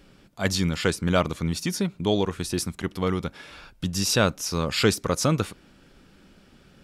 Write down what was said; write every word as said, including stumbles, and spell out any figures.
один и шесть миллиардов инвестиций, долларов, естественно, в криптовалюты, пятьдесят шесть процентов